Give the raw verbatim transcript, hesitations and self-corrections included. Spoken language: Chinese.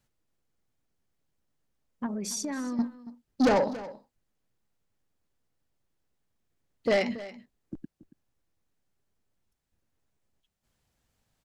好像有，对。